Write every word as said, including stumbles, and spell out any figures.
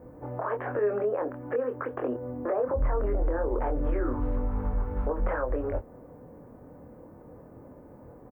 quite firmly and very quickly, they will tell you no, and you will tell them